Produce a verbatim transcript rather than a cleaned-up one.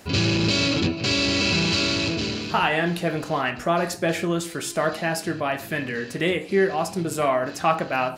Hi, I'm Kevin Klein, Product Specialist for Starcaster by Fender. Today here at Austin Bazaar to talk about